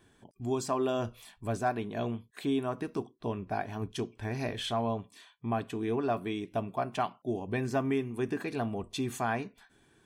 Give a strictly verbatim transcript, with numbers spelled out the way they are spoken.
Vua Saul và gia đình ông khi nó tiếp tục tồn tại hàng chục thế hệ sau ông, mà chủ yếu là vì tầm quan trọng của Benjamin với tư cách là một chi phái.